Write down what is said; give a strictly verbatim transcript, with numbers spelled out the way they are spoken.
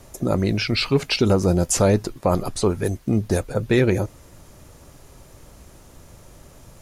Die armenischen Schriftsteller seiner Zeit waren Absolventen der Berberier.